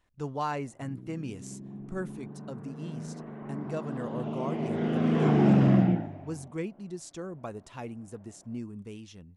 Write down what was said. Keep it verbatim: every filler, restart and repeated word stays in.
the wise Anthemius, prefect of the East and governor or guardian of the East, was greatly disturbed by the tidings of this new invasion.